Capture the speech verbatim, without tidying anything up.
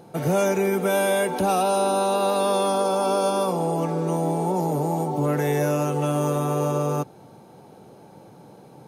घर बैठा